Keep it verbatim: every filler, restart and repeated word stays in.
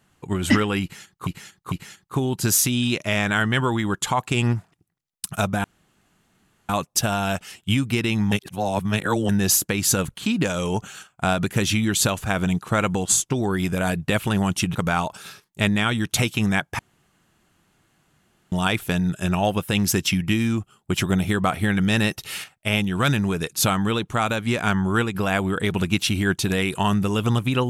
It was really cool, cool to see. And I remember we were talking about About uh, you getting involved in this space of keto uh, because you yourself have an incredible story that I definitely want you to talk about. And now you're taking that life and, and all the things that you do, which we're going to hear about here in a minute, and you're running with it. So I'm really proud of you. I'm really glad we were able to get you here today on the Living La Vida